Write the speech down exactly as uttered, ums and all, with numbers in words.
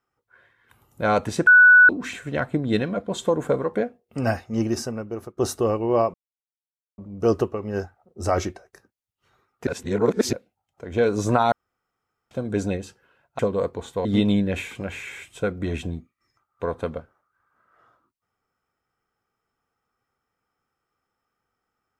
A ty jsi p***l už v nějakým jiném Apple Storeu v Evropě? Ne, nikdy jsem nebyl v Apple Storeu a byl to pro mě zážitek. Takže znáš ten biznis a šel do Apple Store jiný, než, než co je běžný pro tebe.